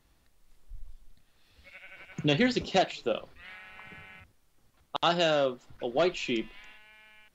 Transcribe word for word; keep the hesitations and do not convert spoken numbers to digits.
Now here's the catch, though. I have a white sheep